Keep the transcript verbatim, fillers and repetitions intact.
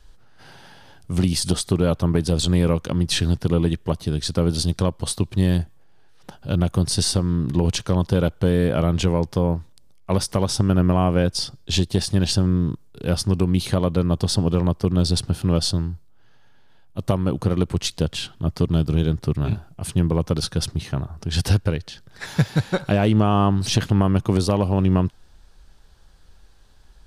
vlízt do studia a tam být zavřený rok a mít všechny tyhle lidi platit. Takže ta věc vznikla postupně. Na konci jsem dlouho čekal na ty rapy, aranžoval to, ale stala se mi nemilá věc, že těsně než jsem jasno domíchal a den na to jsem odjel na turné ze Smith and Wesson a tam mi ukradli počítač na turné, druhý den turné hmm. a v něm byla ta deska smíchaná, takže to je pryč. A já ji mám, všechno mám jako vyzálohovaný, mám